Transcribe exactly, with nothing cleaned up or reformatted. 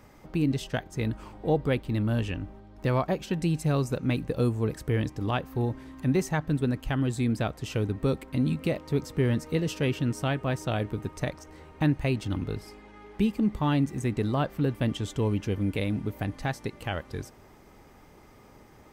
being distracting or breaking immersion. There are extra details that make the overall experience delightful, and this happens when the camera zooms out to show the book and you get to experience illustrations side by side with the text and page numbers. Beacon Pines is a delightful adventure story driven game with fantastic characters.